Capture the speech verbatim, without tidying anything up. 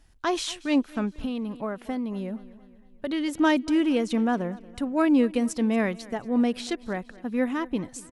I shrink from paining or offending you, but it is my duty as your mother to warn you against a marriage that will make shipwreck of your happiness.